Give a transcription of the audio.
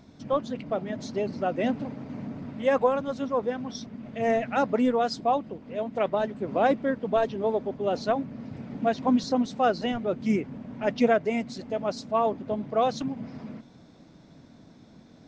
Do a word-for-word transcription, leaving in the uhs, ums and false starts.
todos os equipamentos deles lá dentro. E agora nós resolvemos é, abrir o asfalto. É um trabalho que vai perturbar de novo a população, mas como estamos fazendo aqui a Tiradentes e temos asfalto, estamos próximo,